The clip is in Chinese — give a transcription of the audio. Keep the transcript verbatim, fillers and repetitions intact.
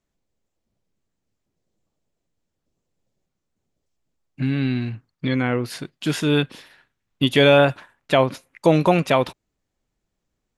嗯，原来如此，就是你觉得交公共交通